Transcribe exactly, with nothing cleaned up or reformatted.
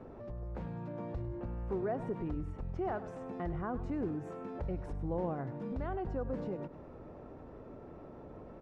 For recipes, tips, and how-tos, explore Manitoba Chicken.